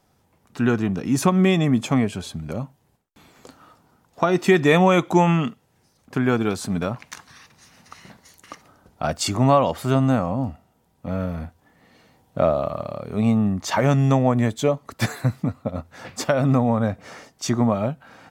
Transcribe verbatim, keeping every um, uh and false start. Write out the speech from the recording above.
들려드립니다. 이선미 님이 청해 주셨습니다. 화이트의 네모의 꿈 들려드렸습니다. 아, 지구마을 없어졌네요. 예. 아, 여긴 자연농원이었죠? 그때 자연농원의 지구마을.